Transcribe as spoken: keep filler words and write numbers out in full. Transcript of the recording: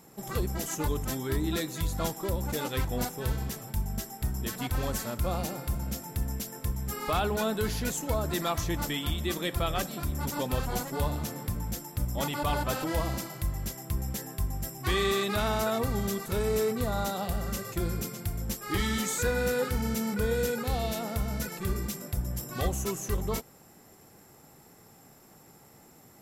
Pour se retrouver, il existe encore quel réconfort. Des petits coins sympas, pas loin de chez soi, des marchés de pays, des vrais paradis, tout comme autrefois. On n'y parle pas toi. Bénin-Outrégnac, Ussel ou Mémac, Monceau sur Dordogne.